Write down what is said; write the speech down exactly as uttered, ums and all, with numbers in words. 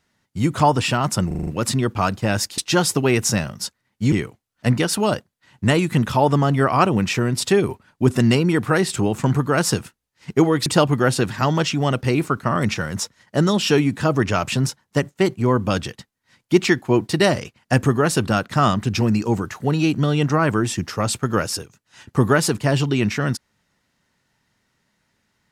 You call the shots on what's in your podcast just the way it sounds. You. And guess what? Now you can call them on your auto insurance too with the Name Your Price tool from Progressive. It works to tell Progressive how much you want to pay for car insurance, and they'll show you coverage options that fit your budget. Get your quote today at Progressive dot com to join the over twenty-eight million drivers who trust Progressive. Progressive Casualty Insurance.